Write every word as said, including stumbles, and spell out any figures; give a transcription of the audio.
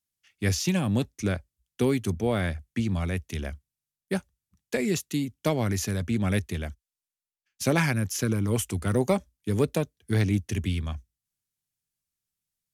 ja sina mõtle toidupoe piimaletile. Jah, täiesti tavalisele piimaletile. Sa lähened sellele ostukäruga ja võtad ühe liitri piima.